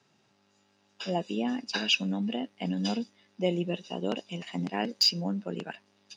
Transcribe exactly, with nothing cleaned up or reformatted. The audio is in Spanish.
La vía lleva su nombre en honor del Libertador el General Simón Bolívar.